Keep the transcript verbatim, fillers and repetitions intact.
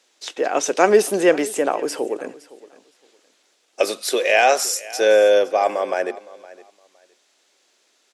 Also da müssen Sie ein bisschen ausholen. Also zuerst äh, war mal meine